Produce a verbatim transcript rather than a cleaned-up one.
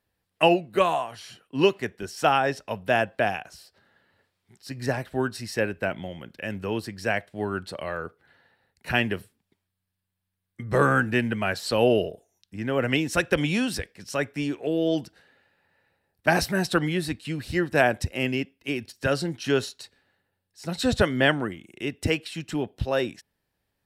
"Oh gosh, look at the size of that bass." It's exact words he said at that moment. And those exact words are kind of burned into my soul. You know what I mean? It's like the music. It's like the old Bassmaster music. You hear that and it it doesn't just, it's not just a memory. It takes you to a place.